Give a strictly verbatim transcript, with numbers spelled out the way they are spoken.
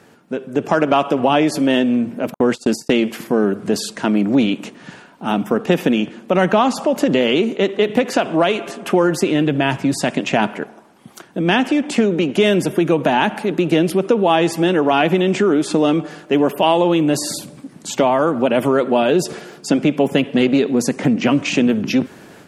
The, the part about the wise men, of course, is saved for this coming week, um, for Epiphany. But our gospel today, it, it picks up right towards the end of Matthew's second chapter. And Matthew two begins, if we go back, it begins with the wise men arriving in Jerusalem. They were following this star, whatever it was. Some people think maybe it was a conjunction of Jupiter.